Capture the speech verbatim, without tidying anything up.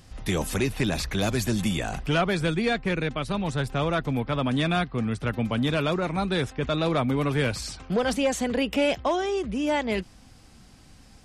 te ofrece las claves del día. Claves del día que repasamos a esta hora como cada mañana con nuestra compañera Laura Hernández. ¿Qué tal, Laura? Muy buenos días. Buenos días, Enrique. Hoy día en el